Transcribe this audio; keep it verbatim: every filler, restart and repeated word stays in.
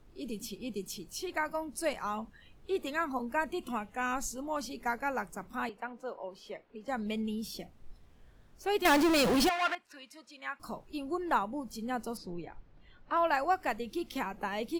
一直饲，一直饲，饲甲讲最后，一定要烘甲滴团加石墨烯加到六十趴，伊当做乌色，而且免染色。所以听即面，为啥我要推出即领裤？因为阮老母真正足需要。后来我家己去徛台去